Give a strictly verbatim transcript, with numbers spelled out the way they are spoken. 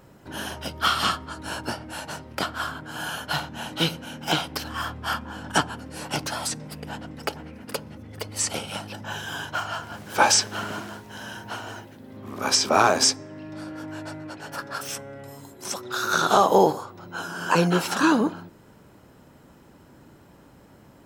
Da etwa etwas gesehen. Was? Was war es? Frau. Eine Frau?